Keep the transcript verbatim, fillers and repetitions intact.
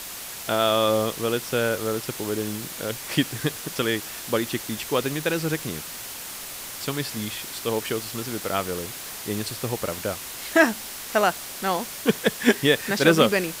Uh, velice, velice povedený uh, kit, celý balíček klíčku. A teď mi, Terezo, řekni, co myslíš z toho všeho, co jsme si vyprávěli? Je něco z toho pravda? Hele, no. Je, naše Terezo, oblíbený.